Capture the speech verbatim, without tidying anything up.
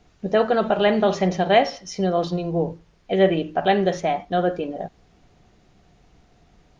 Noteu que no parlem dels sense res, sinó dels ningú, és a dir, parlem de ser, no de tindre.